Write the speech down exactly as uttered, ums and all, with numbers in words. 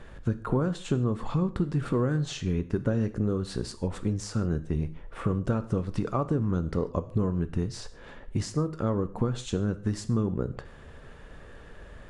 The question of how to differentiate the diagnosis of insanity from that of the other mental abnormities is not our question at this moment.